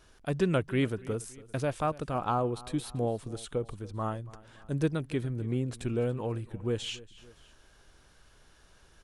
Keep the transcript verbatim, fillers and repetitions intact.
I did not grieve at this, as I felt that our hour was too small for the scope of his mind, and did not give him the means to learn all he could wish.